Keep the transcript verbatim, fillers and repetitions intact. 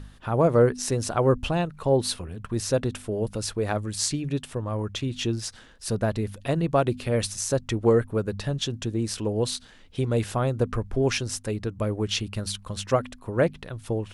However, since our plan calls for it, we set it forth as we have received it from our teachers, so that if anybody cares to set to work with attention to these laws, he may find the proportions stated by which he can construct correct and